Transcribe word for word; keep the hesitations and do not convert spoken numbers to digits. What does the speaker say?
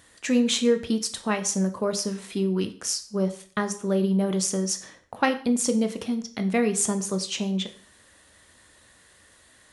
dream she repeats twice in the course of a few weeks, with, as the lady notices, quite insignificant and very senseless changes.